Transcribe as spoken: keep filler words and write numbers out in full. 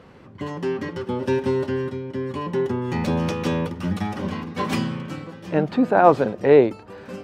In two thousand eight,